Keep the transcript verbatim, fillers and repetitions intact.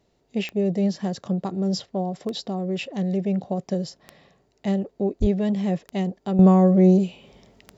Each building has compartments for food storage and living quarters, and would even have an armoury.